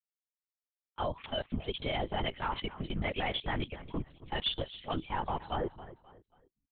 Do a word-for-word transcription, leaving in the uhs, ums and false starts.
Auch veröffentlichte er seine Grafiken in der gleichnamigen Zeitschrift von Herr Rockwoll.